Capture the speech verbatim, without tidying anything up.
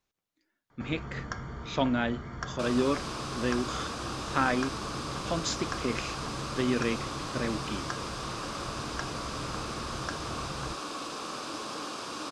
Mhic, llongau, chwaraewr, fuwch, hau, pont stipill, feurig, drewgi.